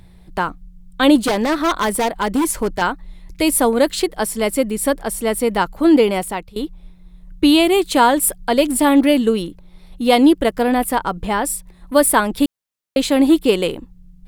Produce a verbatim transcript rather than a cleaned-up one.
आणि ज्यांना हा आजार आधीच होता ते संरक्षित असल्याचे दिसत असल्याचे दाखवून देण्यासाठी पिएरे चार्ल्स अलेक्झांड्रे लुई यांनी प्रकरणाचा अभ्यास व सांख्यिकी विश्लेषणही केले.